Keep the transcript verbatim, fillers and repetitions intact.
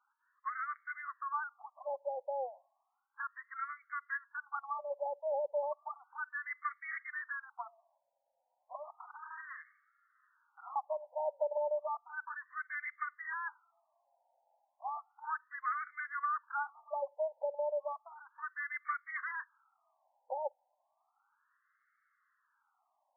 और आपसे भी सवाल पूछने चाहता हूँ, जब विकलांग का पेंशन बनवाने जाते हैं तो आपको रकम देनी पड़ती है कि नहीं देनी पड़ती? और राशन कार्ड बनवाने जाते हैं तो रकम देनी पड़ती है। और फौज विभाग में जब आप ड्राइविंग लाइसेंस बनवाने जाते हैं रकम देनी पड़ती है।